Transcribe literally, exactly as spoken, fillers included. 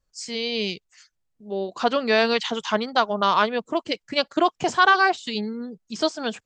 같이 뭐 가족 여행을 자주 다닌다거나 아니면 그렇게 그냥 그렇게 살아갈 수 있, 있었으면 좋